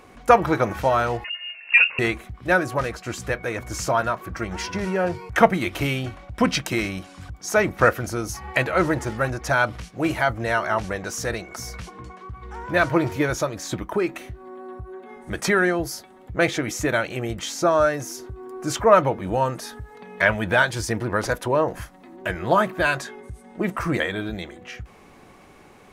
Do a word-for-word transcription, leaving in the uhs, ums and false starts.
Double click on the file, tick. Now there's one extra step that you have to sign up for Dream Studio. Copy your key, put your key, save preferences, and over into the render tab, we have now our render settings. Now putting together something super quick. Materials, make sure we set our image size, describe what we want, and with that just simply press F twelve. And like that, we've created an image.